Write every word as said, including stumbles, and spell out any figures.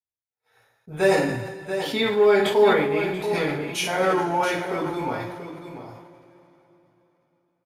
Then, then Kilroy Tory named him Chair Roy Kroguma.